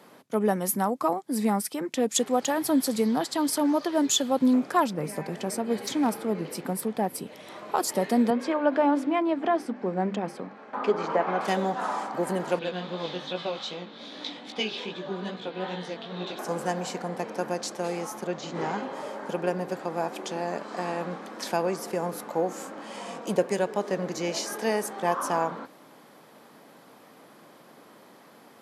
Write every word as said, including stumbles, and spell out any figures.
Problemy z nauką, związkiem czy przytłaczającą codziennością są motywem przewodnim każdej z dotychczasowych trzynastu edycji konsultacji, choć te tendencje ulegają zmianie wraz z upływem czasu. Kiedyś dawno temu głównym problemem było bezrobocie. W tej chwili głównym problemem, z jakim ludzie chcą z nami się kontaktować, to jest rodzina, problemy wychowawcze, trwałość związków i dopiero potem gdzieś stres, praca.